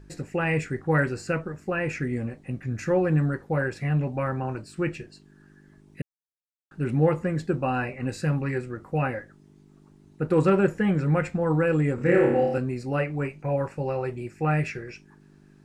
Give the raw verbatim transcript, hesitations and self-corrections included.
The flash requires a separate flasher unit, and controlling them requires handlebar mounted switches. There's more things to buy, and assembly is required. But those other things are much more readily available than these lightweight, powerful L E D flashers.